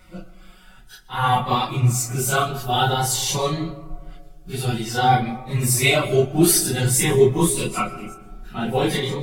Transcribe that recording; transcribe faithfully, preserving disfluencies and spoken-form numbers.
Aber insgesamt war das schon, wie soll ich sagen, eine sehr robuste, eine sehr robuste Taktik. Man wollte nicht